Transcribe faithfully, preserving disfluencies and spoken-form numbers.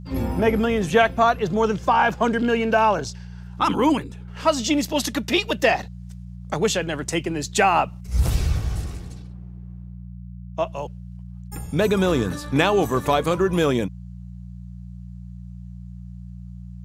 Mega Millions jackpot is more than five hundred million dollars. I'm ruined. How's a genie supposed to compete with that? I wish I'd never taken this job. Uh-oh. Mega Millions, now over five hundred million.